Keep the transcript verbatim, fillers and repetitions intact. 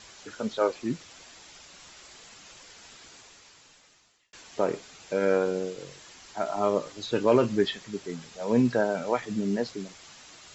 خمسة وعشرين. طيب أه هفسرها لك بشكل تاني. لو انت واحد من الناس اللي